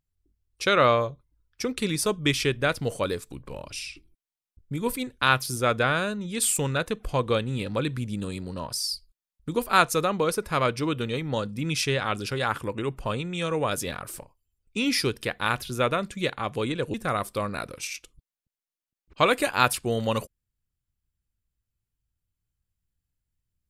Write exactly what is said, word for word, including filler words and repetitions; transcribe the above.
چرا؟ چون کلیسا به شدت مخالف بود باش. میگفت این عطر زدن یه سنت پاگانیه، مال بیدین و ایموناست. میگفت عطر زدن باعث توجه به دنیای مادی میشه، ارزش‌های اخلاقی رو پایین میاره و از این حرفا. این شد که عطر زدن توی اوایل خودی طرفدار نداشت. حالا که عطر به عنوان